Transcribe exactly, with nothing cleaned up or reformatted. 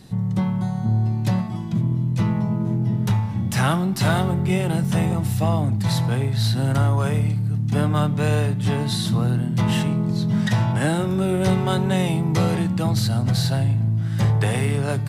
Time and time again I think I'm falling through space, and I wake up in my bed just sweating sheets, remembering my name but it don't sound the same. Day like